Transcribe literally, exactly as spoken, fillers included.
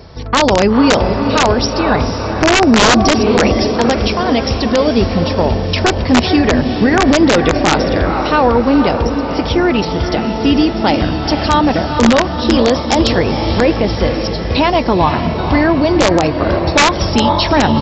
alloy wheels, power steering, four-wheel disc brakes, electronic stability control, trip computer, rear window defroster, power windows, security system, C D player, tachometer, remote keyless entry, brake assist, panic alarm, rear window wiper, cloth seat trim.